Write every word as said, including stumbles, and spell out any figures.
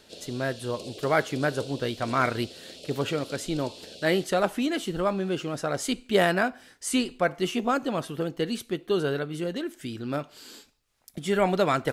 in mezzo, trovarci in mezzo appunto ai tamarri che facevano casino dall'inizio alla fine. Ci trovammo invece in una sala sì piena, sì partecipante, ma assolutamente rispettosa della visione del film. Ci trovavamo davanti a